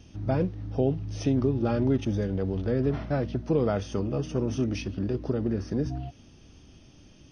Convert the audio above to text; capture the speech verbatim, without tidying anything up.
Ben Home Single Language üzerinde bunu denedim. Belki Pro versiyonundan sorunsuz bir şekilde kurabilirsiniz.